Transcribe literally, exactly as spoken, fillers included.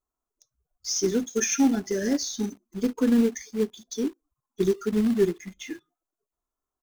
Ses autres champs d'intérêt sont l'économétrie appliquée et l'économie de la culture.